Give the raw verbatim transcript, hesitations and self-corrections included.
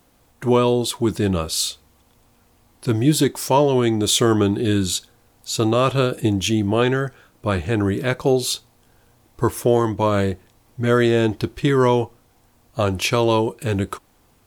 dwells within us. The music following the sermon is Sonata in G minor by Henry Eccles, performed by Marianne Tapiro on cello and accordion.